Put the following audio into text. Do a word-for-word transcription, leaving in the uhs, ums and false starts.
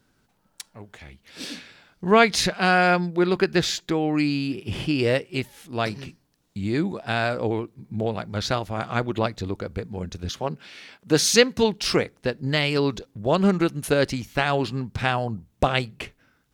Okay. Right. Um, we'll look at this story here. If, like you, uh, or more like myself, I, I would like to look a bit more into this one. The simple trick that nailed one hundred thirty thousand pound bike